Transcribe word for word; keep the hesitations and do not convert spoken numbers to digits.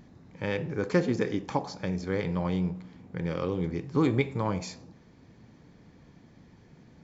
and the catch is that it talks and it's very annoying when you're alone with it so it make noise